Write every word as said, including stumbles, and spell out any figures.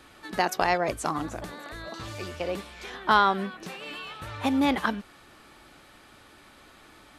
That's why I write songs. I was like, oh, are you kidding? Um, and then I'm